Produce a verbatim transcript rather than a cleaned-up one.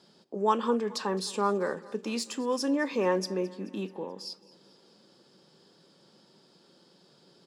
one hundred times stronger, but these tools in your hands make you equals.